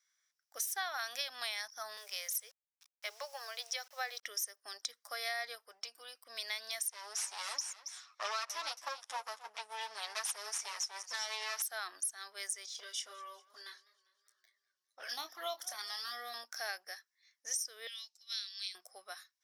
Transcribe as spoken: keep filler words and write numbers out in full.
Ku ssaawa ng'emu ey'akawungeezi, ebbugumu lijja kuba lituuse ku ntikko yaalyo ku diguli kumi na nnya selusiyusi olwo ate likka okutuuka ku diguli mwenda selusiyusi bwe ssaawa musanvu ez'ekiro ky'olwokuna. Olunaku lwokutaano n'olwomukaaga zisuubirwa okubaamu enkuba.